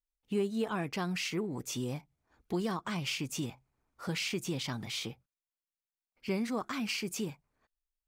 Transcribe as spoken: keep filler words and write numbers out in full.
约一二章十五节，不要爱世界和世界上的事。人若爱世界，